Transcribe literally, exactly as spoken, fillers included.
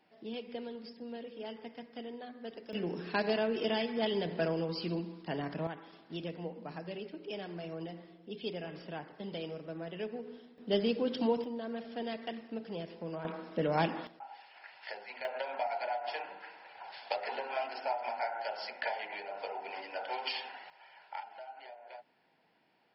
የህገ መንግስቱ መርህ ያልተከተለና በጥቅሉ ሀገራዊ ራዕይ ያልነበረው ነው ሲሉ ተናግረዋል። ይህ ደግሞ በሀገሪቱ ጤናማ የሆነ የፌደራል ስርዓት እንዳይኖር በማድረጉ ለዜጎች ሞትና መፈናቀል ምክንያት ሆኗል ብለዋል። ከዚህ ቀደም በሀገራችን በክልል መንግስታት መካከል ሲካሄዱ የነበሩ ግንኙነቶች